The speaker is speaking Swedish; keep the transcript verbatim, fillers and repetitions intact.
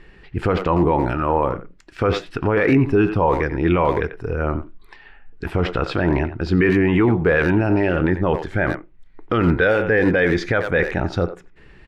i första omgången. Och först var jag inte uttagen i laget eh, det första svängen. Men så blev det en jordbävning där nere nittonhundraåttiofem under den Davis Cup-veckan, så att